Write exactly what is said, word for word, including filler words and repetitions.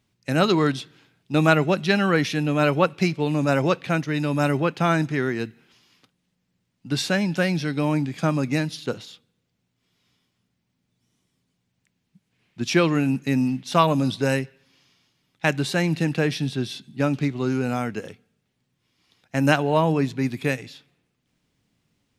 In other words, no matter what generation, no matter what people, no matter what country, no matter what time period, the same things are going to come against us. The children in Solomon's day had the same temptations as young people do in our day. And that will always be the case.